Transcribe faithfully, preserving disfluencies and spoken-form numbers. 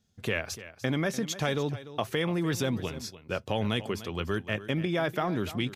and a message titled A Family Resemblance that Paul Nyquist delivered at M B I Founders Week